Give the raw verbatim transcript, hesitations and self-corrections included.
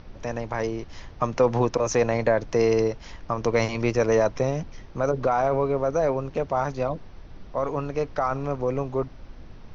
कहते हैं नहीं भाई, हम तो भूतों से नहीं डरते, हम तो कहीं भी चले जाते हैं। मैं तो गायब होके पता है उनके पास जाऊं और उनके कान में बोलूं गुड